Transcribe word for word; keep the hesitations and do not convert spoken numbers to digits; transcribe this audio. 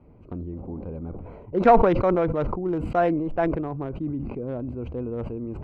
Kann ich irgendwo unter der Map. Ich hoffe, ich konnte euch was Cooles zeigen. Ich danke nochmal Phoebe äh, an dieser Stelle, dass er mir